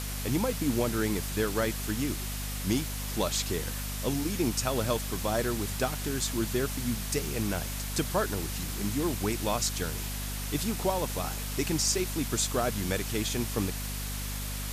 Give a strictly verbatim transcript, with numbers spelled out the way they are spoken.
And you might be wondering if they're right for you. Meet PlushCare, a leading telehealth provider with doctors who are there for you day and night to partner with you in your weight loss journey. If you qualify, they can safely prescribe you medication from the